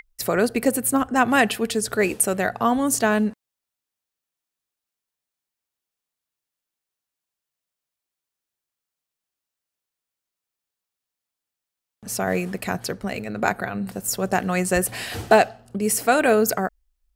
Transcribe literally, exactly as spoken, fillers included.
photos because it's not that much, which is great. So they're almost done. Sorry, the cats are playing in the background. That's what that noise is. But these photos are